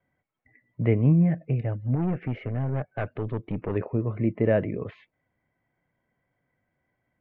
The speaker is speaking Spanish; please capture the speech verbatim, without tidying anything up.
De niña era muy aficionada a todo tipo de juegos literarios.